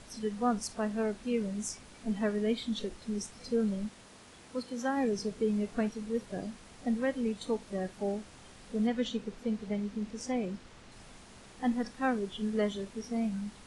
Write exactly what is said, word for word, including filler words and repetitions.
that at once by her appearance and her relationship to Mister Tilney was desirous of being acquainted with her, and readily talked therefore whenever she could think of anything to say, and had courage and leisure for saying it.